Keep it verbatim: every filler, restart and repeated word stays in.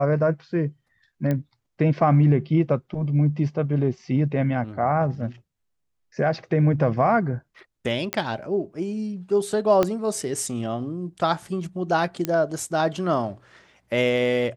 a verdade para você, né? Tem família aqui, tá tudo muito estabelecido, tem a minha Uhum. casa. Você acha que tem muita vaga? Tem, cara. Oh, e eu sou igualzinho você, assim, ó. Não tô afim de mudar aqui da, da cidade, não. É,